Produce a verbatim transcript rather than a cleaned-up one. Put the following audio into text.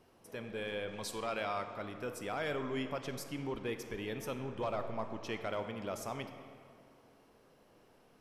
Sistem de măsurare a calității aerului, facem schimburi de experiență, nu doar acum cu cei care au venit la summit,